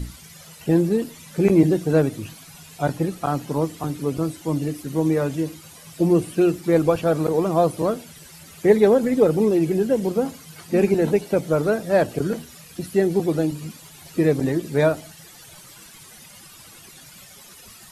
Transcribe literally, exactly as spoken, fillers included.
Kendi kliniğinde tedavi etmiştir. Artrit, artroz, ankilozan, spondilit, fibromiyalji, omuz, sırt, bel, baş ağrıları olan hastalar belge var, bilgi var. Bununla ilgili de burada dergilerde, kitaplarda her türlü isteyen Google'dan girebilir veya